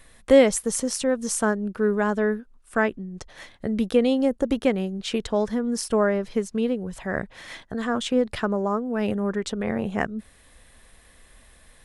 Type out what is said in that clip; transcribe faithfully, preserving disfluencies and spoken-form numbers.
This, the sister of the sun, grew rather frightened, and beginning at the beginning, she told him the story of his meeting with her, and how she had come a long way in order to marry him.